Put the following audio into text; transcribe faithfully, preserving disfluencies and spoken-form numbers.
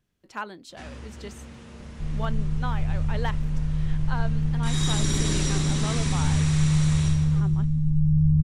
the talent show. It was just one night I, I left um, and I started singing a, a lullaby. Um, I